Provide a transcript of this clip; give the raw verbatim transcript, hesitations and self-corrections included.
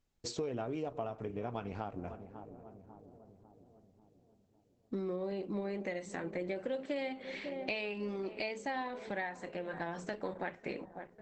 resto de la vida para aprender a manejarla. Muy, muy interesante. Yo creo que en esa frase que me acabas de compartir,